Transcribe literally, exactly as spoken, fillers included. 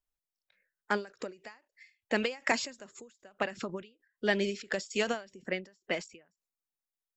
En l'actualitat, també hi ha caixes de fusta per afavorir la nidificació de les diferents espècies.